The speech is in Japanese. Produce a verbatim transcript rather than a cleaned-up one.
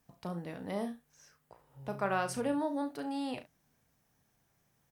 ったんだよね。だからそれも本当に